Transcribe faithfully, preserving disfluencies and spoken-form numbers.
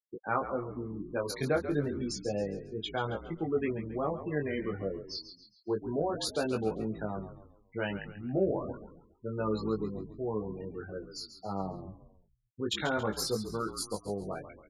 out of the, that was conducted in the East Bay, which found that people living in wealthier neighborhoods with more expendable income drank more than those living in poorer neighborhoods, um, which kind of like subverts the whole like